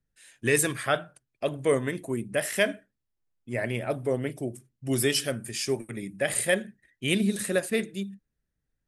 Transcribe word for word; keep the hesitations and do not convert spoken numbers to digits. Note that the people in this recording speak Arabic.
لازم حد اكبر منكم يتدخل، يعني اكبر منكم بوزيشن في الشغل يتدخل، ينهي الخلافات دي.